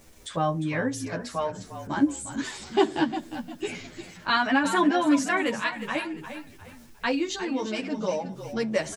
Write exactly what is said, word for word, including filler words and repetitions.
twelve years, twelve, years, twelve months. um, and I was telling Bill when we started, I, I, I usually will make a goal like this.